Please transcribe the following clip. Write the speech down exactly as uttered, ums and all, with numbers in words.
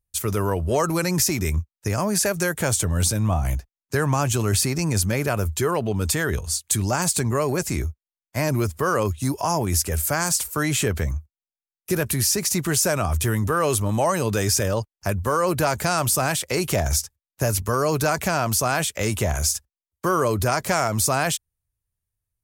For their award-winning seating, they always have their customers in mind. Their modular seating is made out of durable materials to last and grow with you. And with Burrow, you always get fast, free shipping. Get up to sixty percent off during Burrow's Memorial Day sale at burrow.com slash ACAST. That's burrow.com slash ACAST. burrow.com slash